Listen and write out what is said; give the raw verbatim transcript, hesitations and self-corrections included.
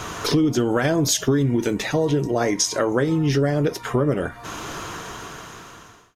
includes a round screen with intelligent lights arranged around its perimeter.